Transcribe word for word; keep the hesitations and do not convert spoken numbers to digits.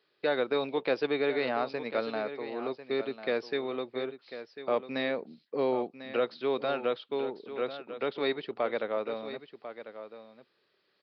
क्या करते हैं, उनको कैसे भी करके यहाँ से निकलना है, तो वो लोग फिर कैसे वो लोग फिर अपने ड्रग्स जो होता है ड्रग्स को ड्रग्स ड्रग्स वहीं पे छुपा के रखा होता है उन्होंने।